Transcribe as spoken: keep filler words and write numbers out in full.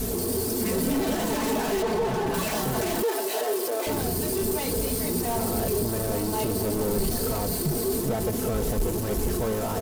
Like, rapid prototyping right before your eyes.